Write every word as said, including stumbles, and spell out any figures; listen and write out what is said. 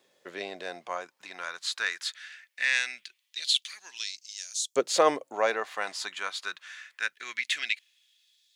intervened in by the United States? And the answer is probably yes. But some writer friends suggested that it would be too many